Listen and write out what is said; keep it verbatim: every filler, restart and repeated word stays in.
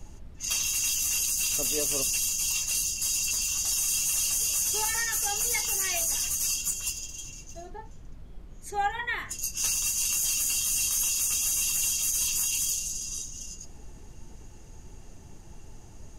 सब्जियां करो सोना कम दिया तुम्हारेगा तो तो सोना ना